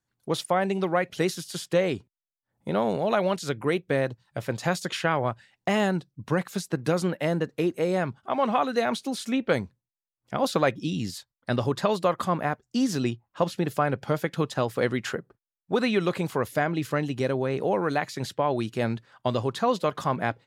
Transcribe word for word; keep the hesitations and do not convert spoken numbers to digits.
was finding the right places to stay. You know, all I want is a great bed, a fantastic shower, and breakfast that doesn't end at eight a.m. I'm on holiday, I'm still sleeping. I also like ease, and the Hotels dot com app easily helps me to find a perfect hotel for every trip. Whether you're looking for a family-friendly getaway or a relaxing spa weekend, on the Hotels dot com app,